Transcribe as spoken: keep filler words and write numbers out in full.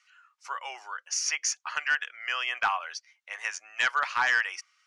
for over six hundred million dollars and has never hired a